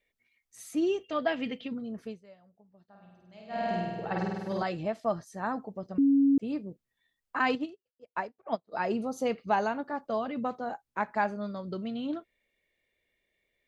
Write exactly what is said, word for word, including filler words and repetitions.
Se toda a vida que o menino fizer um comportamento negativo, a gente for lá e reforçar o comportamento negativo, aí, aí pronto. Aí você vai lá no cartório e bota a casa no nome do menino